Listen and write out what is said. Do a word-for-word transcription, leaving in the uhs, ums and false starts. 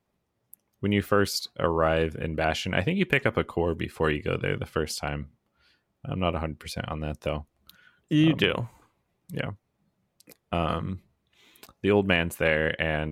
when you first arrive in Bastion, I think you pick up a core before you go there the first time. I'm not one hundred percent on that, though. You um, do. Yeah. Um, the old man's there, and